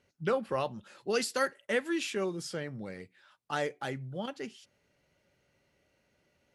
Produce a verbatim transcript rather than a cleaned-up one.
No problem. Well, I start every show the same way. I I want to